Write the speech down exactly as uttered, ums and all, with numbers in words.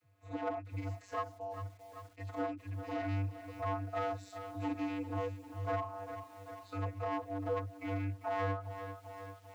If we want to be successful, it's going to depend on us living with God, so that God will work in our